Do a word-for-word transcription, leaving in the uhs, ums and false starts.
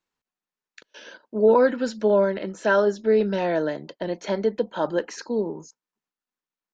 Ward was born in Salisbury, Maryland, and attended the public schools.